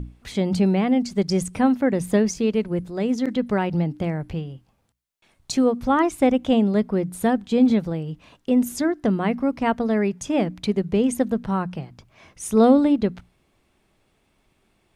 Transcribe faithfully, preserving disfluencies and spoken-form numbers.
option to manage the discomfort associated with laser debridement therapy. To apply Ceticaine liquid subgingivally, insert the microcapillary tip to the base of the pocket. Slowly debride